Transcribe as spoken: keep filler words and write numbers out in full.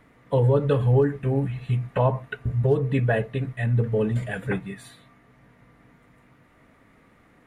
Over the whole tour he topped both the batting and the bowling averages.